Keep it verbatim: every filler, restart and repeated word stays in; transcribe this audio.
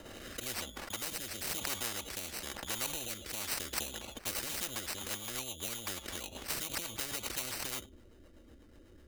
Listen, milk is a super beta plastic, the number one prostate hormone. It's introducing a new wonder pill. Super beta prostate